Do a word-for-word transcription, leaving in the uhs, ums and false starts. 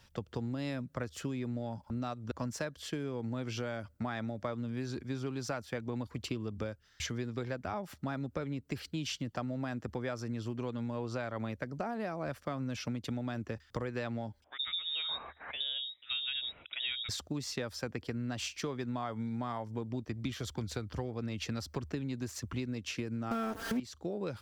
Тобто ми працюємо над концепцією, ми вже маємо певну візуалізацію, як би ми хотіли би, щоб він виглядав. Маємо певні технічні там моменти, пов'язані з удроновими озерами і так далі, але я впевнений, що ми ті моменти пройдемо. Дискусія все-таки, на що він мав, мав би бути більше сконцентрований, чи на спортивні дисципліни, чи на військових.